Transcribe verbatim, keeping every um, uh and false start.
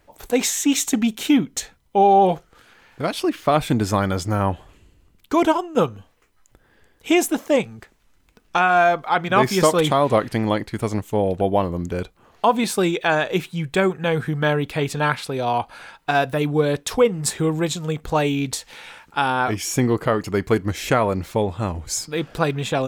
they cease to be cute. Or... They're actually fashion designers now. Good on them. Here's the thing. Uh, I mean, they obviously... They stopped child acting like two thousand four. Well, one of them did. Obviously, uh, if you don't know who Mary-Kate and Ashley are, uh, they were twins who originally played... Uh, a single character. They played Michelle in Full House. They played Michelle